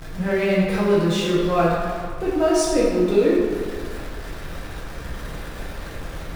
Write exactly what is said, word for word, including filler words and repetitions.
Marianne coloured as she replied, "But most people do."